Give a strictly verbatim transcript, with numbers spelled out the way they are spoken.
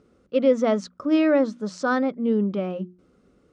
It is as clear as the sun at noonday.